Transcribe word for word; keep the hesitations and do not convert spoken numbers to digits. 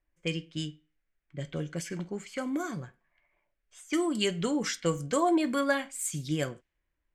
старики. Да только сынку все мало. Всю еду, что в доме была, съел.